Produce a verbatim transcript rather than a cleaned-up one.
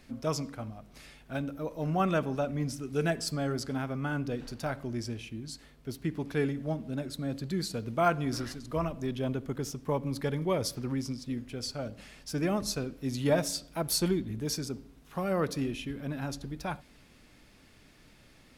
doesn't come up. And on one level, that means that the next mayor is going to have a mandate to tackle these issues, because people clearly want the next mayor to do so. The bad news is it's gone up the agenda because the problem's getting worse for the reasons you've just heard. So the answer is yes, absolutely. This is a priority issue and it has to be tackled.